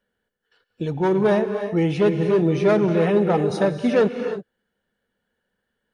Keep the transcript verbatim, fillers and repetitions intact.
Li gor we wêje divê mijar û lehengan li ser kîjan